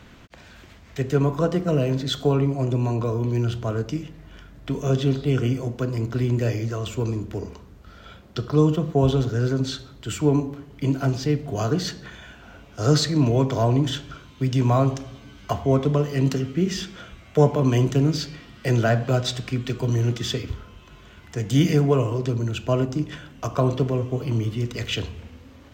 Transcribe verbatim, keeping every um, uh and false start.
The Democratic Alliance is calling on the Mangaung municipality to urgently reopen and clean the Heidal swimming pool. The closure forces residents to swim in unsafe quarries, risking more drownings. We demand affordable entry fees, proper maintenance, and lifeguards to keep the community safe. The D A will hold the municipality accountable for immediate action.